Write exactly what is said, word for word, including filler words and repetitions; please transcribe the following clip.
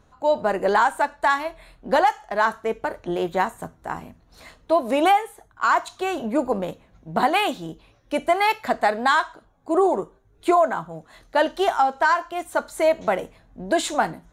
को बरगला सकता है, गलत रास्ते पर ले जा सकता है। तो विलेंस आज के युग में भले ही कितने खतरनाक, क्रूर क्यों ना हो, कल्कि अवतार के सबसे बड़े दुश्मन